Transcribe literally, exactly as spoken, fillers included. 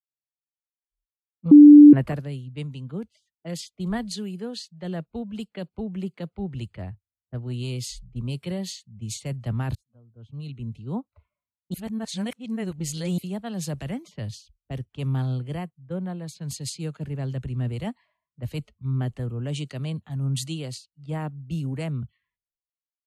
Bona tarda i benvinguts, estimats oïdors de la pública, pública, pública. Avui és dimecres, disset de març del dos mil vint-i-u, i fa una zona de les aparences, perquè malgrat dona la sensació que arriba el de primavera, de fet, meteorològicament, en uns dies ja viurem